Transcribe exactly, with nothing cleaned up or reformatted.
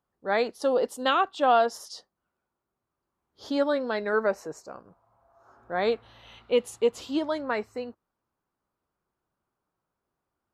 right? So it's not just healing my nervous system, right? It's, it's healing my thinking.